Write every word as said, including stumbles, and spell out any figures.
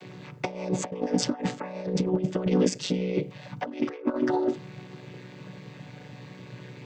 And sending them to our friend, you know, we thought it was cute, and we agreed, oh my god,